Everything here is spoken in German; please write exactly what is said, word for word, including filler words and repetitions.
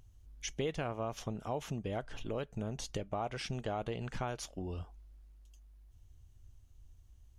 Später war von Auffenberg Leutnant der Badischen Garde in Karlsruhe.